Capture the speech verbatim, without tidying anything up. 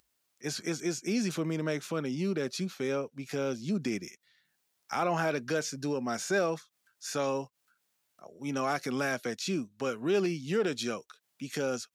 it's, it's it's easy for me to make fun of you that you failed because you did it. I don't have the guts to do it myself, so, you know, I can laugh at you. But really, you're the joke because